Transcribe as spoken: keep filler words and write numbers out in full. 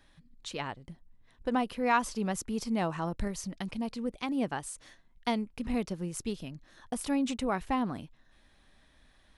she added. "But my curiosity must be to know how a person unconnected with any of us, and, comparatively speaking, a stranger to our family,